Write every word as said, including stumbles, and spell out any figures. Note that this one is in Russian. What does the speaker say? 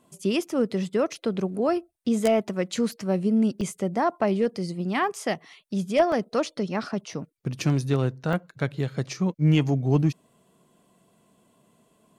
действует и ждет, что другой из-за этого чувства вины и стыда пойдет извиняться и сделает то, что я хочу. Причем сделать так, как я хочу, не в угоду